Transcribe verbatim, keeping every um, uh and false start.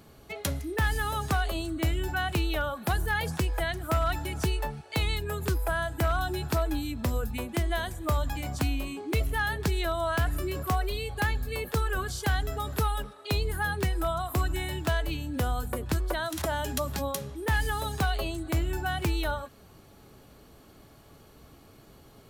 منو با این دلبری ها گذشتی تنها که چی، امروز و فردا میکنی بردی دل از ما که چی، میخندی و عفو میکنی تکلیف رو روشن بکن، این همه ما و دلبری ناز تو کمتر بکن. منو با این دلبری ها